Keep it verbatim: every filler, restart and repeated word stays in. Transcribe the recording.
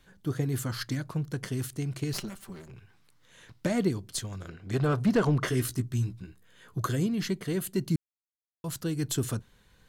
durch eine Verstärkung der Kräfte im Kessel erfolgen. Beide Optionen werden aber wiederum Kräfte binden. Ukrainische Kräfte, die Aufträge zur Verteidigung